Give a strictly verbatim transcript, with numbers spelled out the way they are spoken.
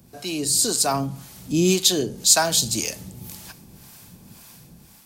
第四章一至三十节。